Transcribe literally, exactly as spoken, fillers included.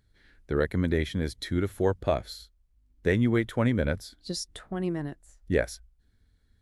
The recommendation is two to four puffs. Then you wait twenty minutes. Just twenty minutes? Yes.